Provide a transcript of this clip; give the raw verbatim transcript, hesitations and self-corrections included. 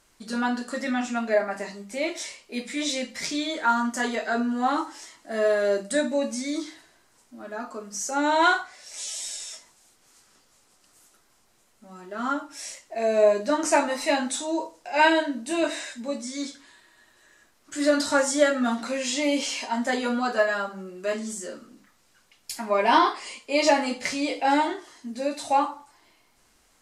il demande de coder manches longues à la maternité. Et puis j'ai pris en taille un mois euh, deux bodys, voilà comme ça. Voilà, euh, donc ça me fait en tout un, deux bodys plus un troisième que j'ai en taille un mois dans la valise. Voilà, et j'en ai pris un, deux, trois,